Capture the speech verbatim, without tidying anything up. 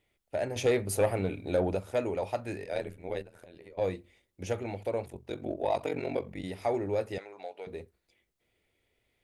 فانا شايف بصراحه ان لو دخلوا لو حد عرف ان هو يدخل الاي اي بشكل محترم في الطب، واعتقد ان هم بيحاولوا دلوقتي يعملوا الموضوع ده،